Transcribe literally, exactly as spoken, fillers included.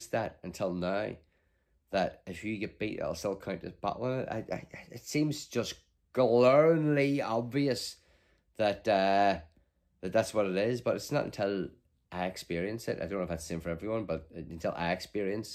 that until now, that if you get beat, it'll still count as battling it. I, I, it seems just glaringly obvious that uh, that that's what it is, but it's not until I experience it. I don't know if that's the same for everyone, but until I experience